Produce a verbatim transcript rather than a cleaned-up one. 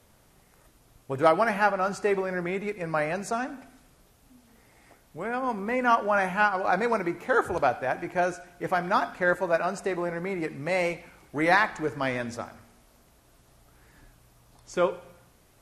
Well, do I want to have an unstable intermediate in my enzyme? Well, I may not want to have, I may want to be careful about that, because if I'm not careful, that unstable intermediate may react with my enzyme. So